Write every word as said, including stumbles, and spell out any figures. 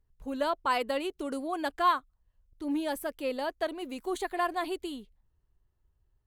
फुलं पायदळी तुडवू नका! तुम्ही असं केलंत तर मी विकू शकणार नाही ती!